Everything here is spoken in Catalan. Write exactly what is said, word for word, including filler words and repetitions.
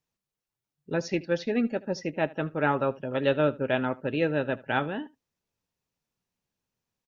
La situació d'incapacitat temporal del treballador durant el període de prova